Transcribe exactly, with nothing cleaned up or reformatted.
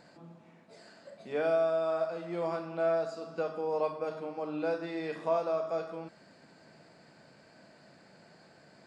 يا أيها الناس اتقوا ربكم الذي خلقكم